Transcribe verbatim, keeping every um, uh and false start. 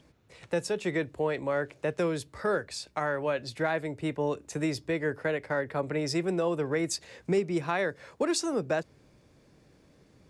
That's such a good point, Mark, that those perks are what's driving people to these bigger credit card companies, even though the rates may be higher. What are some of the best